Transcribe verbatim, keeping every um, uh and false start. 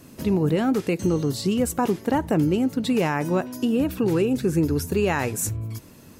aprimorando tecnologias para o tratamento de água e efluentes industriais.